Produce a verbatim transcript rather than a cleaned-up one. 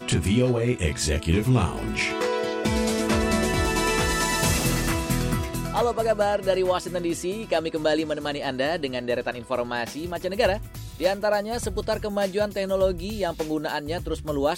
to V O A Executive Lounge. Halo, apa kabar? Dari Washington D C, kami kembali menemani Anda dengan deretan informasi mancanegara. Di antaranya seputar kemajuan teknologi yang penggunaannya terus meluas